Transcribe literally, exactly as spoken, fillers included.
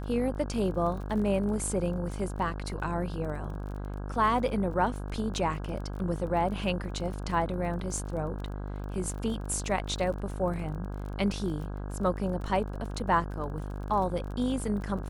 Here at the table, a man was sitting with his back to our hero. Clad in a rough pea jacket and with a red handkerchief tied around his throat, his feet stretched out before him, and he, smoking a pipe of tobacco with all the ease and comfort